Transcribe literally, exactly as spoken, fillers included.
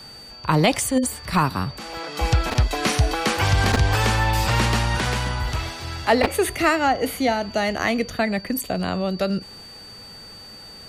Alexis Cara. Alexis Cara ist ja dein eingetragener Künstlername und dann